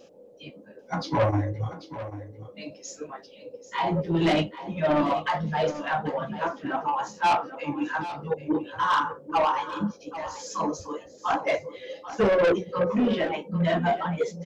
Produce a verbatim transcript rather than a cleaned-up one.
That's why. That's why. Thank you so much. Thank you so much. I do like your advice to everyone. You have to love ourselves and we have to know who we are. Our identity is so, so important. So in conclusion, I never understand